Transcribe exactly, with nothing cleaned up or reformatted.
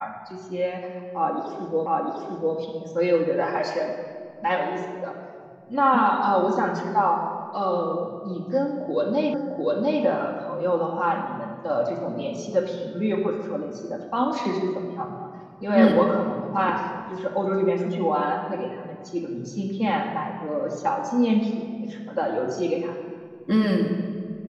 这些，呃，艺术作呃，艺术作品，所以我觉得还是蛮有意思的。那，呃，我想知道，呃，你跟国内国内的朋友的话，你们的这种联系的频率，或者说联系的方式是怎么样的？因为我嗯。可能的话，就是欧洲这边出去玩，会给他们寄个明信片，买个小纪念品什么的，邮寄给他们。嗯。